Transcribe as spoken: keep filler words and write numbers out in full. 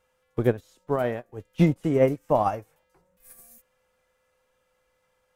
We're going to spray it with G T eighty-five.